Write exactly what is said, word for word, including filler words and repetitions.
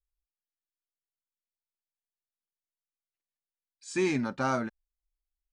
Sí, notable.